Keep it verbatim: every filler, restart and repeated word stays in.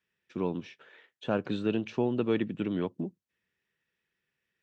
Şur olmuş. Şarkıcıların çoğunda böyle bir durum yok mu?